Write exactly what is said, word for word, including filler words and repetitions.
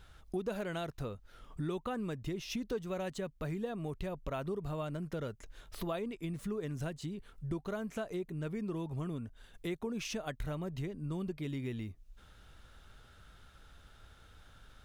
उदाहरणार्थ, लोकांमध्ये शीतज्वराच्या पहिल्या मोठ्या प्रादुर्भावानंतरच स्वाइन इन्फ्लुएंझाची डुकरांचा एक नवीन रोग म्हणून एकोणीसशे अठरा मध्ये नोंद केली गेली.